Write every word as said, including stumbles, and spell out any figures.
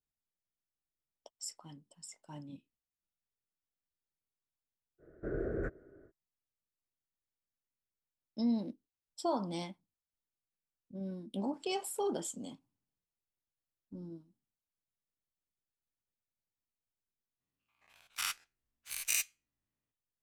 確かに、確かに。うん。そうね。うん。動きやすそうだしね。うん。